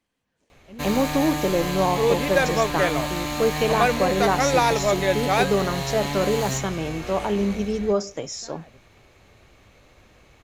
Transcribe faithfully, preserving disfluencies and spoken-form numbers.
È molto utile il nuoto per gestanti, poiché l'acqua rilassa i tessuti e dona un certo rilassamento all'individuo stesso.